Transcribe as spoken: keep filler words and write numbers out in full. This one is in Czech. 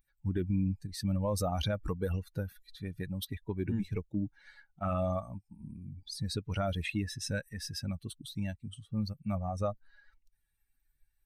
hudební, který se jmenoval Záře a proběhl v, té, v jednou z těch covidových hmm. roků. A vlastně se pořád řeší, jestli se, jestli se na to zkusí nějakým způsobem navázat.